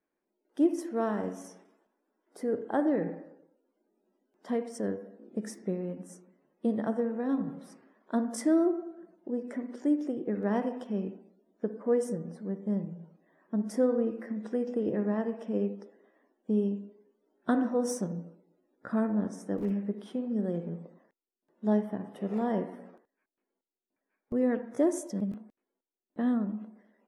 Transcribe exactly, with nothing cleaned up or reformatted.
gives rise to other types of experience in other realms. Until we completely eradicate the poisons within, until we completely eradicate the unwholesome karmas that we have accumulated life after life, we are destined, bound